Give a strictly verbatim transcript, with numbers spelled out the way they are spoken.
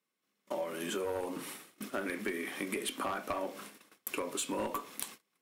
or on his own, and it'd be, it gets pipe out to have a smoke.